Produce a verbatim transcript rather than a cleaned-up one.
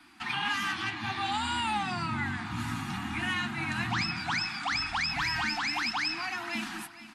Ah, may pabor! Grabe yun! Grabe! What a way to